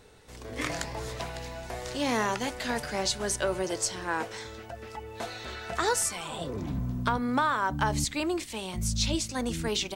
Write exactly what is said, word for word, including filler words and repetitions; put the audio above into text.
Yeah, that car crash was over the top. I'll say, a mob of screaming fans chased Lenny Frazier down.